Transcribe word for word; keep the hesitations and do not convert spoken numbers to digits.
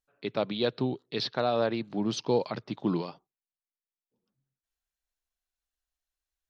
eta bilatu eskaladari buruzko artikulua.